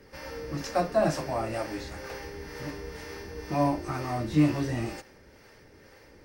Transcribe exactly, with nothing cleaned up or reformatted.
ぶつかったらそこは破いちゃう。もうあの腎不全